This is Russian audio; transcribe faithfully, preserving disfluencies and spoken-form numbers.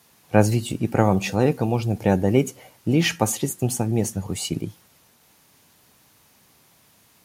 Развитию и правам человека можно преодолеть лишь посредством совместных усилий.